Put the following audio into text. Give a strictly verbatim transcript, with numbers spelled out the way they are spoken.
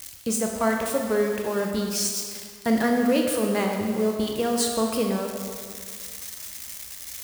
is the part of a bird or a beast, an ungrateful man will be ill spoken of.